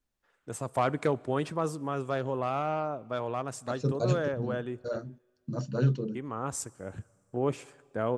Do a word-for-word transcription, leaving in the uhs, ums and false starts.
Dessa fábrica é o point, mas, mas vai rolar, vai rolar na Na cidade toda ou cidade é o toda. L? É, na cidade toda. Que massa, cara. Poxa, é